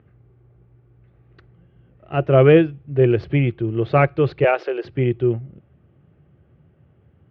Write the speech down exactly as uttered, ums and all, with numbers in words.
a través del Espíritu, los actos que hace el Espíritu